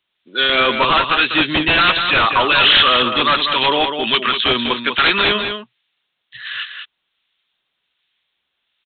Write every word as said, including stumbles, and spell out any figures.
багато разів мінявся, але ж з дванадцятого року ми працюємо москітриною.